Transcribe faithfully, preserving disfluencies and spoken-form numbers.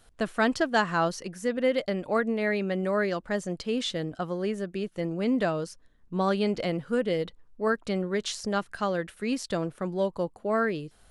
The front of the house exhibited an ordinary manorial presentation of Elizabethan windows, mullioned and hooded, worked in rich snuff-colored freestone from local quarries.